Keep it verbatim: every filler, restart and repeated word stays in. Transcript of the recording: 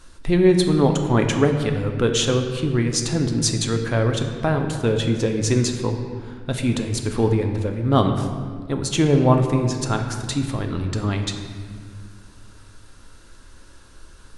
Periods were not quite regular, but show a curious tendency to recur at about thirty days interval, a few days before the end of every month. It was during one of these attacks that he finally died.